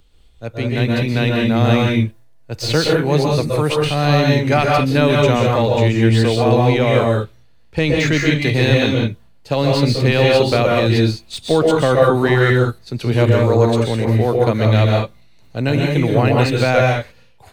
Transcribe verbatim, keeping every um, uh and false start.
That being nineteen ninety-nine, that certainly wasn't the first time you got to know John Paul Junior So while we are paying tribute to him and telling some tales about his sports car career, since we have the Rolex twenty-four coming up, I know you can wind us back